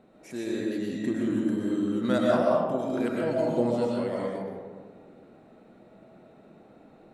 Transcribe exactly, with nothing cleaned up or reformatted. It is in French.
C'est l'équipe que le- l'humain a pour répondre aux dangers, par exemple.